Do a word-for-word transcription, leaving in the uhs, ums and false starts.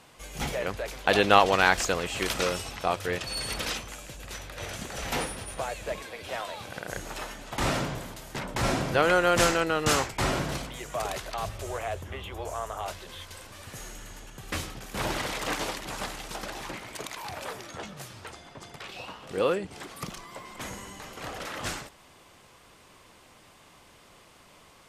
I did not want to accidentally shoot the Valkyrie. Five seconds and counting. Alright. No, no, no, no, no, no, no. Be advised, Op four has visual on the hostage. Really?